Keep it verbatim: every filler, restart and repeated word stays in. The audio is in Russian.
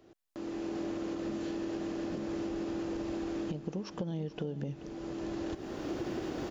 игрушка на ютубе